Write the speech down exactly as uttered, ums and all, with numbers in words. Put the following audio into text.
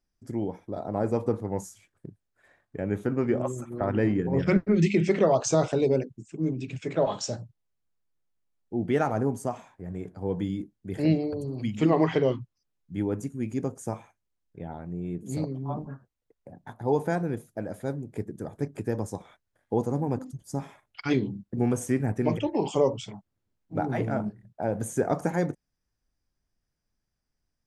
تروح، لا انا عايز افضل في مصر. يعني الفيلم بيأثر فعليا هو يعني. الفيلم بيديك الفكره وعكسها، خلي بالك الفيلم بيديك الفكره وعكسها. وبيلعب عليهم صح، يعني هو بي بيخليك يوديك امم فيلم ويجيبك. معمول حلو قوي. بيوديك ويجيبك صح. يعني بصراحة هو فعلا الف- الافلام كت- بتبقى محتاج كتابة صح. هو طالما مكتوب صح ايوه، الممثلين هتنجح. مكتوب واخراج بصراحه. بقى أي... مم. آه، بس اكتر حاجة